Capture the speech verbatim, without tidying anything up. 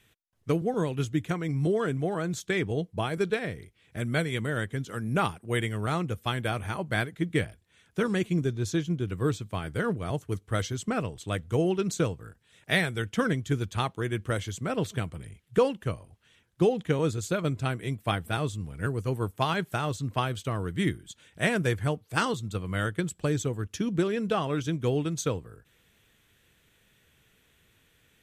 The world is becoming more and more unstable by the day, and many Americans are not waiting around to find out how bad it could get. They're making the decision to diversify their wealth with precious metals like gold and silver, and they're turning to the top-rated precious metals company, Goldco. Goldco is a seven-time Inc five thousand winner with over five thousand five-star reviews, and they've helped thousands of Americans place over two billion dollars in gold and silver.